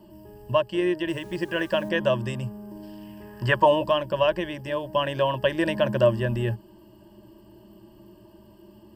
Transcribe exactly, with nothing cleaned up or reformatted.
बाकी ये जिहड़ी हैप्पी सीडर वाली कणक है दबदी नहीं, जे आपां कणक वाह के वीचदे आ, वो पानी लाउण पहिले नहीं कणक दब जांदी है।